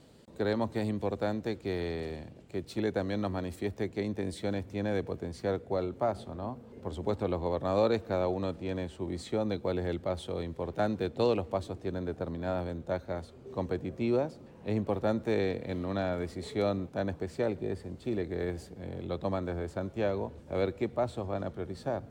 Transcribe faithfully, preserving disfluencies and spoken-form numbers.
Creemos que es importante que, que Chile también nos manifieste qué intenciones tiene de potenciar cuál paso, ¿no? Por supuesto, los gobernadores, cada uno tiene su visión de cuál es el paso importante. Todos los pasos tienen determinadas ventajas competitivas. Es importante en una decisión tan especial que es en Chile, que es eh, lo toman desde Santiago, a ver qué pasos van a priorizar.